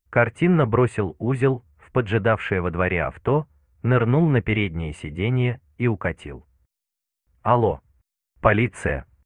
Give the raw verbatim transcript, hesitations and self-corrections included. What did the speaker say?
картинно бросил узел в поджидавшее во дворе авто, нырнул на переднее сиденье и укатил. Алло, полиция!